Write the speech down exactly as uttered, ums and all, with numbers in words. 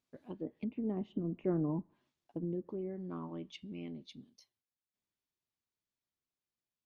of the International Journal of Nuclear Knowledge Management.